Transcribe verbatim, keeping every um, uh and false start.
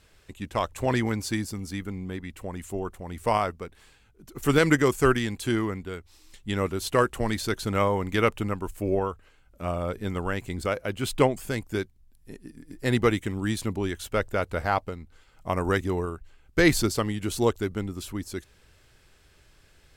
I think you talk twenty win seasons, even maybe twenty-four, twenty-five, but for them to go thirty and two and to, you know, to start twenty-six and oh and get up to number four uh, in the rankings, I, I just don't think that anybody can reasonably expect that to happen on a regular basis. I mean, you just look, they've been to the Sweet sixteen.